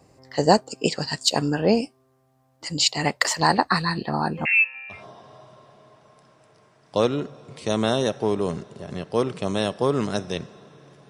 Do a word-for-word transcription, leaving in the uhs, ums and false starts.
ከዛ ጥቂት ወተት ጨምሬ ትንሽ ደረቅ ስላለ አላለዋለሁ قل كما يقولون يعني قل كما يقول المؤذن